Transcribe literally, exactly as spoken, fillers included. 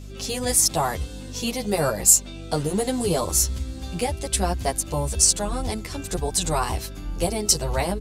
keyless start, heated mirrors, aluminum wheels. Get the truck that's both strong and comfortable to drive. Get into the Ram